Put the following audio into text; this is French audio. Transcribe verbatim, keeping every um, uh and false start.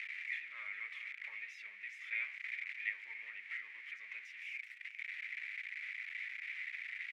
écrivain à l'autre en essayant d'extraire les romans les plus représentatifs.